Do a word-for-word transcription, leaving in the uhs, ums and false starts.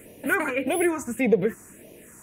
Nobody, nobody wants to see the